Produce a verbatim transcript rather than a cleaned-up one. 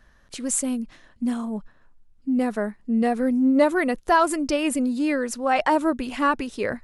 She was saying, "No, never, never, never in a thousand days and years will I ever be happy here.